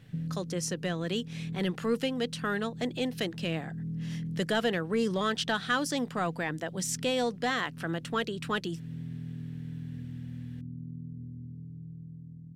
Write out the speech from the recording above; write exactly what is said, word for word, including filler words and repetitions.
disability and improving maternal and infant care. The governor relaunched a housing program that was scaled back from a twenty twenty